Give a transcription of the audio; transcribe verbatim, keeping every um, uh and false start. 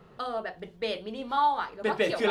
เออแบบเบสมินิมอลอ่ะแล้วก็เขียว